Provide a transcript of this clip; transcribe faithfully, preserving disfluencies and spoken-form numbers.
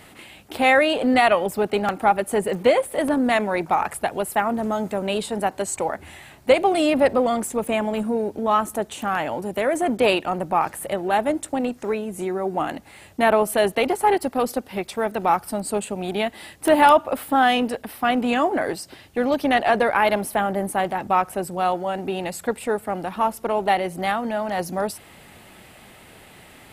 Carrie Nettles with the nonprofit says this is a memory box that was found among donations at the store. They believe it belongs to a family who lost a child. There is a date on the box, eleven twenty-three oh one. Nettles says they decided to post a picture of the box on social media to help find find the owners. You're looking at other items found inside that box as well, one being a scripture from the hospital that is now known as Mercy.